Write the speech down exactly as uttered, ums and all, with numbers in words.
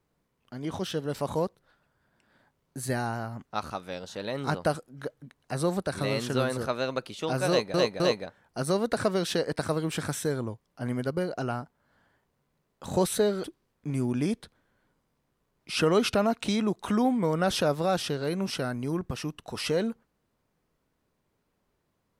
אני חושב לפחות, זה ה... החבר של אנזו. הת... עזוב את החבר של אנזו. לאנזו אין חבר בקישור עזוב, כרגע, לא, רגע, לא. רגע. עזוב את, החבר ש... את החברים שחסר לו. אני מדבר על החוסר ניהולית, שלא השתנה כאילו כלום מעונה שעברה, שראינו שהניהול פשוט כושל.